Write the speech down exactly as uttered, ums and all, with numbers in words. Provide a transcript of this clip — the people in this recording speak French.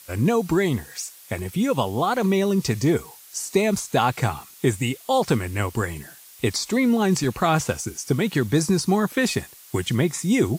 The no-brainers. And if you have a lot of mailing to do, Stamps dot com is the ultimate no-brainer. It streamlines your processes to make your business more efficient, which makes you